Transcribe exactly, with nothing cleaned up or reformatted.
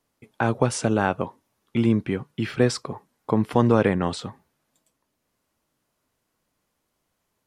Agua salado, limpio y fresco, con fondo arenoso.